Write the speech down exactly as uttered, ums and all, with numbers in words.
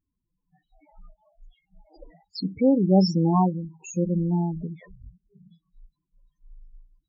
Теперь я знаю Чернобыль.